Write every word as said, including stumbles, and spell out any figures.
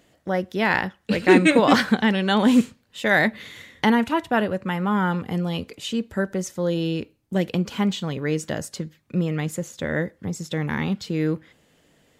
like, yeah, like I'm cool. I don't know, like, sure. And I've talked about it with my mom, and like she purposefully, like intentionally raised us to me and my sister, my sister and I to